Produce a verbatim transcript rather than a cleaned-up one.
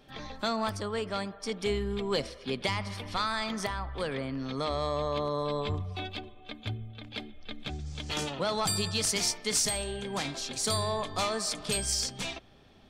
What are we going to do if your dad finds out we're in love? Well, what did your sister say when she saw us kiss?